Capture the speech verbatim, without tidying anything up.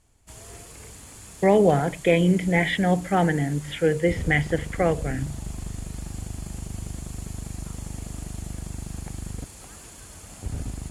Broward gained national prominence through this massive program.